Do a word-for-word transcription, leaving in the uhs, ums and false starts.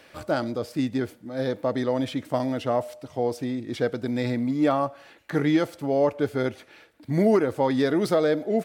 Nachdem dass sie in die äh, babylonische Gefangenschaft gekommen sind, ist eben der Nehemia gerufen worden, für die Mauern von Jerusalem aufzubauen.